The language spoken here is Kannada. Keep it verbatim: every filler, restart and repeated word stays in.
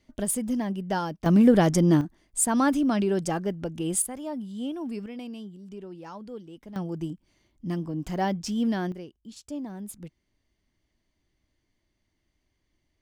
ಪ್ರಸಿದ್ಧನಾಗಿದ್ದ ಆ ತಮಿಳು ರಾಜನ್ನ ಸಮಾಧಿ ಮಾಡಿರೋ ಜಾಗದ್ ಬಗ್ಗೆ ಸರ್ಯಾಗ್ ಏನೂ ವಿವರಣೆನೇ ಇಲ್ದಿರೋ ಯಾವ್ದೋ ಲೇಖನ ಓದಿ ನಂಗೊಂಥರ ಜೀವ್ನ ಅಂದ್ರೆ ಇಷ್ಟೇನಾ ಅನ್ಸ್‌ಬಿಡ್ತು.